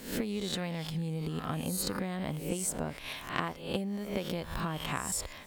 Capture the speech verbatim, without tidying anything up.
for you to join our community on Instagram and Facebook at In the Thicket Podcast.